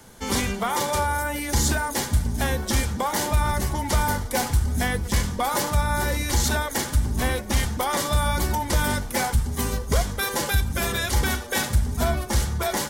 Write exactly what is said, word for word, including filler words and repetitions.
De bala e chapa, é de bala com baca, é de bala e chapa, é de bala com baca.